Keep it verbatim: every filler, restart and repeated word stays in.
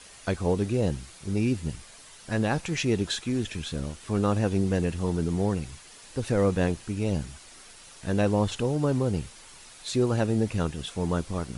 I called again in the evening, and after she had excused herself for not having been at home in the morning, the faro bank began, and I lost all my money, still having the Countess for my partner.